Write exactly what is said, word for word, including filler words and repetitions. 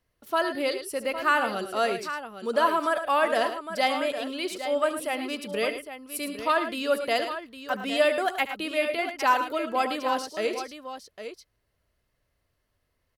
सफल भेल से देखा रहल अछि, मुदा हमर ऑर्डर जाहिमे English oven sandwich bread, Cinthol do talc आ Beardo activated charcoal body wash अछि